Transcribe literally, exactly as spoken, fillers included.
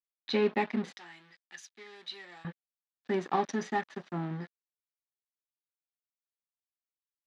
Jay Beckenstein, Aspiro Gira, plays alto saxophone.